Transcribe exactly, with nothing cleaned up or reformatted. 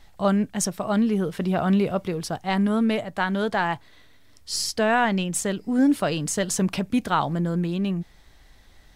ånd, altså for åndelighed, for de her åndelige oplevelser, er noget med, at der er noget, der er større end en selv, uden for en selv, som kan bidrage med noget mening.